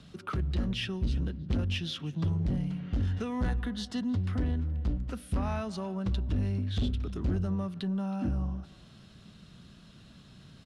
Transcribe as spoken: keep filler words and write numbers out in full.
with credentials and a duchess with no name. The records didn't print, the files all went to paste, but the rhythm of denial